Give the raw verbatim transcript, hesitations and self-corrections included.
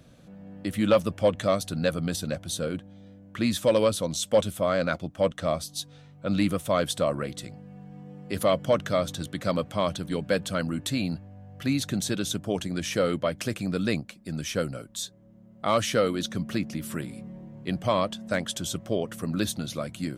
If you love the podcast and never miss an episode, please follow us on Spotify and Apple Podcasts and leave a five-star rating. If our podcast has become a part of your bedtime routine, please consider supporting the show by clicking the link in the show notes. Our show is completely free, in part thanks to support from listeners like you.